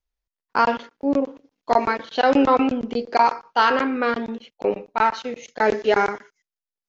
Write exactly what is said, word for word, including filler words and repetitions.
Els kurds, com el seu nom indica, tenen menys compassos que el llamp.